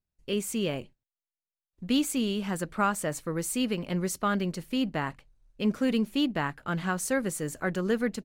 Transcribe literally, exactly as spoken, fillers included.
A C A. B C E has a process for receiving and responding to feedback, including feedback on how services are delivered to